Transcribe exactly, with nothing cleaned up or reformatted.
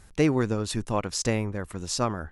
They were those who thought of staying there for the summer.